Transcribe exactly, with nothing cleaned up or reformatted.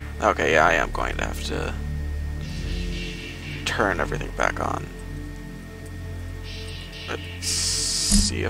Okay, yeah, I am going to have to turn everything back on. Let's see if